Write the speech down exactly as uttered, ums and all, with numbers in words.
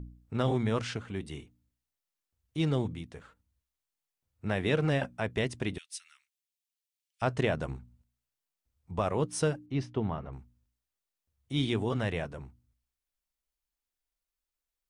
на умерших людей и на убитых. Наверное, опять придется нам отрядом бороться и с туманом, и его нарядом.